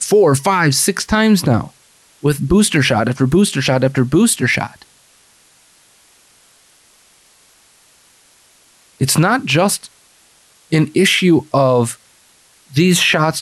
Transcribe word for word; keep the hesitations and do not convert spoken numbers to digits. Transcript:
four, five, six times now with booster shot after booster shot after booster shot. It's not just an issue of these shots